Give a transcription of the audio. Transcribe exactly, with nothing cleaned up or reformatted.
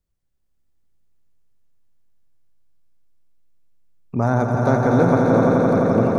ما كنت هكلمك كنت هكلمك